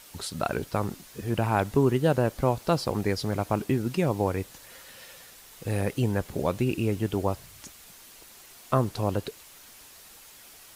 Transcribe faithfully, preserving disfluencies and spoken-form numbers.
och så där, utan hur det här började pratas om, det som i alla fall U G har varit eh, inne på, det är ju då att antalet